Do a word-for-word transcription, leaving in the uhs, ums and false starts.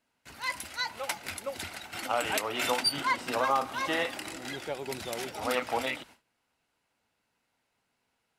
Allez, vous voyez Donkey qui s'est vraiment appliqué. On va me faire comme ça, oui. Vous voyez Poney qui...